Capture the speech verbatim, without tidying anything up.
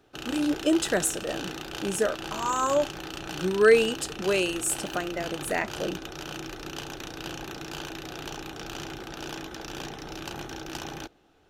What are you interested in? These are all great ways to find out exactly.